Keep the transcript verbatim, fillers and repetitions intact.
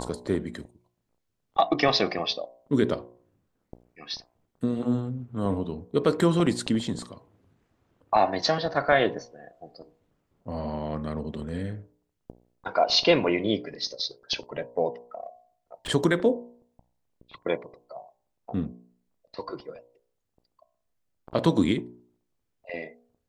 ですか、テレビ局。あ、受けました、受けました。受けた。受けました。うーん、なるほど。やっぱり競争率厳しいんですか？あ、めちゃめちゃ高いですね、本当に。ああ、なるほどね。なんか試験もユニークでしたし、なんか食レポとか、食レポ。食レポとか、あのうん。特技をやって、あ、特技。え